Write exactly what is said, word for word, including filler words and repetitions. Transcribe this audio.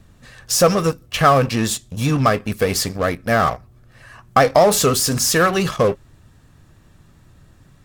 some of the challenges you might be facing right now. I also sincerely hope